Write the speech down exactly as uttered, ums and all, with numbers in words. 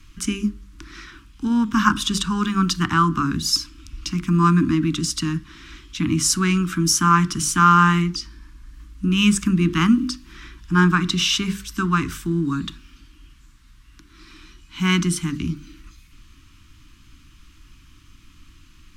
or perhaps just holding onto the elbows. Take a moment maybe just to gently swing from side to side. Knees can be bent, and I invite you to shift the weight forward. Head is heavy.